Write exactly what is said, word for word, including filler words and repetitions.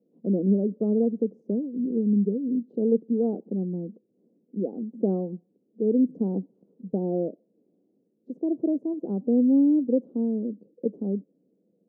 And then he, like, brought it up. He's like, so, you were engaged. I looked you up. And I'm like, yeah. So, dating's tough, but just got to put ourselves out there more. But it's hard. It's hard.